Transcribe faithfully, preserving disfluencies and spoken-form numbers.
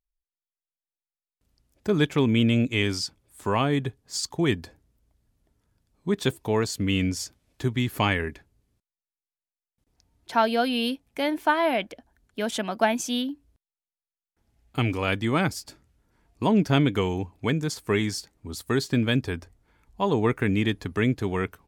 The literal meaning is fried squid, which of course means to be fired. 炒鱿鱼跟 fired 有什么关系? I'm glad you asked. Long time ago, when this phrase was first invented, all a worker needed to bring to work